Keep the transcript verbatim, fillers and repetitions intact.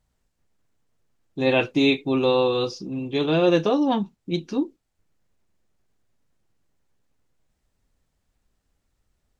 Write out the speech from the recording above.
Leer artículos, mm, yo leo de todo. ¿Y tú?